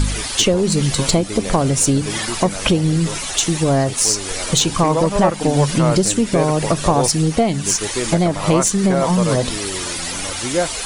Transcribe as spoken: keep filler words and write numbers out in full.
chosen to take the policy of clinging towards the Chicago platform in disregard of passing events and have hastened them onward.